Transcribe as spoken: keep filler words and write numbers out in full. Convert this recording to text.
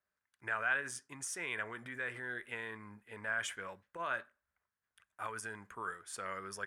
Now, that is insane. I wouldn't do that here in, in Nashville, but I was in Peru, so it was like